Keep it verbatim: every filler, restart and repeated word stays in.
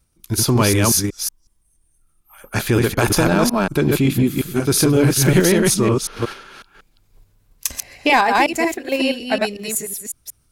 in some ways, I feel a bit better now. I don't know if you've, you've had a similar experience. Or... Yeah, I think definitely, I mean, this is